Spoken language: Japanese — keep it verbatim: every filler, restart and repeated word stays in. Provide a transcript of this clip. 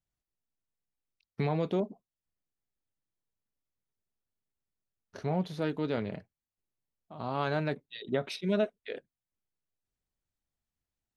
熊本。熊本最高だよね。ああ、なんだっけ、屋久島だっけ。